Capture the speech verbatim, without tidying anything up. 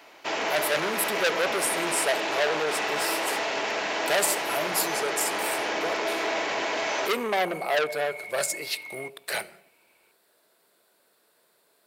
Ein vernünftiger Gottesdienst, sagt Paulus, ist, das einzusetzen für Gott in meinem Alltag, was ich gut kann.